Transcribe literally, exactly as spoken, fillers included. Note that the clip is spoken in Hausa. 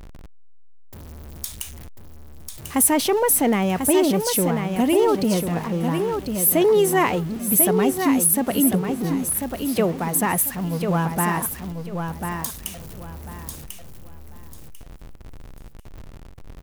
Hasashen masana ya bayyana cewa gare yau da yardar Allah sanyi za a yi bisa maki saba'in da hudu, yau ba za a samu ruwa ba.